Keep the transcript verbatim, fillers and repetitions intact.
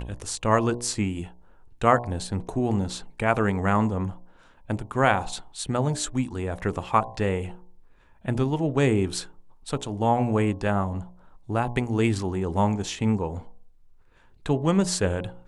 aloft at the starlit sea, darkness and coolness gathering round them, and the grass smelling sweetly after the hot day, and the little waves, such a long way down, lapping lazily along the shingle, till Wemyss said,